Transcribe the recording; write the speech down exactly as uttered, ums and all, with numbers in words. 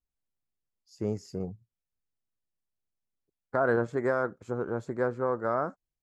Sim, sim. Cara, eu já cheguei a, já, já cheguei a jogar.